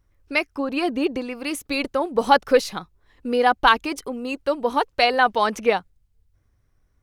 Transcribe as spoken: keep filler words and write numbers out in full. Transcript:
ਮੈਂ ਕੋਰੀਅਰ ਦੀ delivery speed ਤੋਂ ਬਹੁਤ ਖੁਸ਼ ਹਾਂ। ਮੇਰਾ ਪੈਕੇਜ ਉਮੀਦ ਤੋਂ ਬਹੁਤ ਪਹਿਲਾਂ ਪਹੁੰਚ ਗਿਆ!